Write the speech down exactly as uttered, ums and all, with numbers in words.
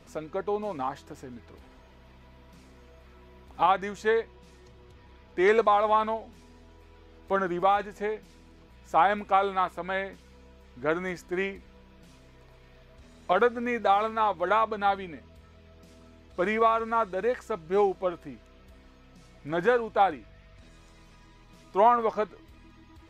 સંકટોનો નાશ થશે મિત્રો. આ દિવસે તેલ બાળવાનો પણ રિવાજ છે. સાયંકાલના સમયે ઘરની સ્ત્રી અડદની દાળના વડા બનાવીને પરિવારના દરેક સભ્યો ઉપરથી નજર ઉતારી ત્રણ વખત